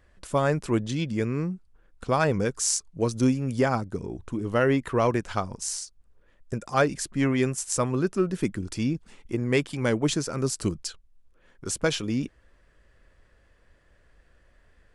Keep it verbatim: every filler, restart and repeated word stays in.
Fine tragedian climax was doing Iago to a very crowded house, and I experienced some little difficulty in making my wishes understood, especially